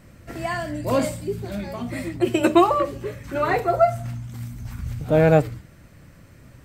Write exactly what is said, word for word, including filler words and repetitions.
Boss! No? No hay, boss? Tayo na.